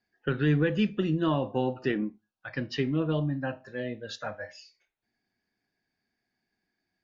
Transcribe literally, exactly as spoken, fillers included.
Rydw i wedi blino o bob dim ac yn teimlo fel mynd adre i fy stafell.